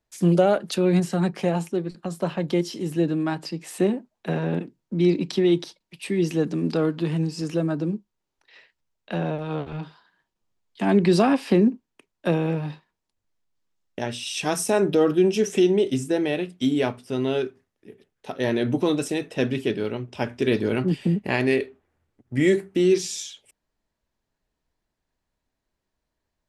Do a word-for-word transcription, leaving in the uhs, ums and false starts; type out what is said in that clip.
Aslında çoğu insana kıyasla biraz daha geç izledim Matrix'i. Ee, bir, iki ve iki, üçü izledim. Dördü henüz izlemedim. Ee, Yani güzel film. Ee, Ya şahsen dördüncü filmi izlemeyerek iyi yaptığını ta- yani bu konuda seni tebrik ediyorum, takdir ediyorum. hı hı, Yani büyük bir